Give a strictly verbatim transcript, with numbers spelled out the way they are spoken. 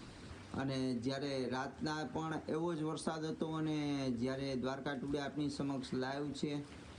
અને જ્યારે રાતના પણ એવો જ વરસાદ હતો અને જ્યારે દ્વારકા ટુડે આપની સમક્ષ લાઈવ છે